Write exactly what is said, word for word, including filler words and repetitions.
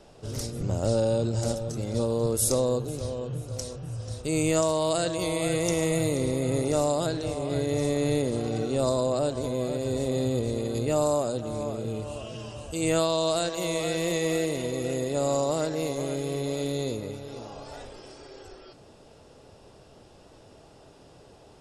مع الحق يوصل يا علي يا علي يا علي يا علي يا علي يا علي.